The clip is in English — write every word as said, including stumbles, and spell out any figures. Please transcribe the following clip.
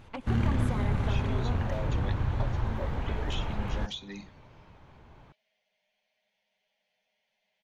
I think I'm Saturn from New York. She was a graduate of Rutgers University.